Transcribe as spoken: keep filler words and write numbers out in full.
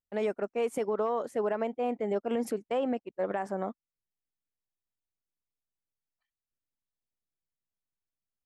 Bueno, yo creo que seguro, seguramente entendió que lo insulté y me quitó el brazo, ¿no?